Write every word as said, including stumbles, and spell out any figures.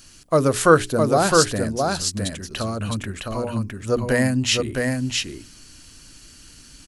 are the first and, last, first and last stanzas of Mister Todd Hunter's poem, The Banshee. The Banshee.